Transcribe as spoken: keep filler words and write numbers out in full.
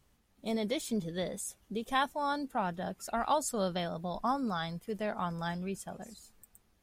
In addition to this, Decathlon products are also available online through their online resellers.